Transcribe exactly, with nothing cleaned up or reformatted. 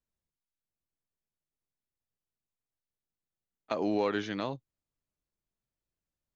Ah, o original?